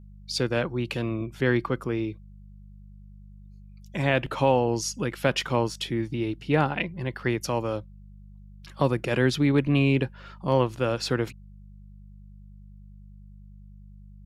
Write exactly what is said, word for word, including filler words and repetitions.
so that we can very quickly add calls, like fetch calls to the A P I, and it creates all the all the getters we would need, all of the sort of